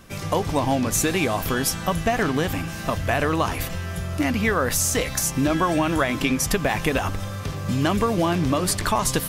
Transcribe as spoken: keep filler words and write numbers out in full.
Oklahoma City offers a better living, a better life. And here are six number one rankings to back it up. Number one most cost-effective